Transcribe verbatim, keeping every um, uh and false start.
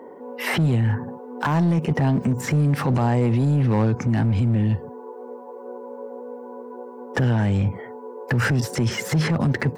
vier. Alle Gedanken ziehen vorbei wie Wolken am Himmel. drei. Du fühlst dich sicher und geborgen.